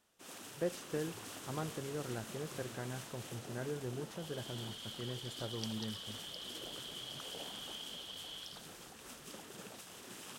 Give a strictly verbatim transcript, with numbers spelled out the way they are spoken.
Bechtel ha mantenido relaciones cercanas con funcionarios de muchas de las administraciones estadounidenses.